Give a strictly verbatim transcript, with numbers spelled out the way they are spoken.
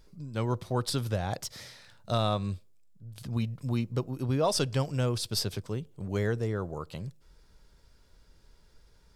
no reports of that. Um, we we but we also don't know specifically where they are working.